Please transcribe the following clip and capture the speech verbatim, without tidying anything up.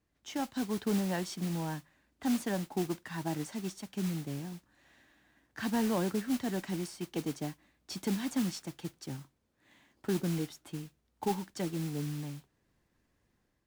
취업하고 돈을 열심히 모아 탐스런 고급 가발을 사기 시작했는데요. 가발로 얼굴 흉터를 가릴 수 있게 되자 짙은 화장을 시작했죠. 붉은 립스틱, 고혹적인 눈매.